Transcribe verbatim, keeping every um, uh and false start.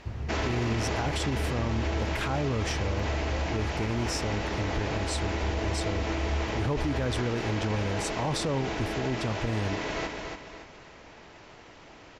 is actually from the Kylo Show with Danny Silk and Brittany Sweet. And so we hope you guys really enjoy this. Also, before we jump in,